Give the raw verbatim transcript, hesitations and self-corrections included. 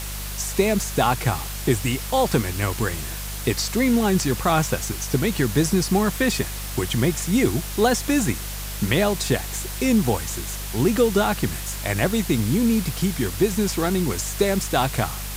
Stamps dot com is the ultimate no-brainer. It streamlines your processes to make your business more efficient, which makes you less busy. Mail checks, invoices, legal documents, and everything you need to keep your business running with Stamps dot com.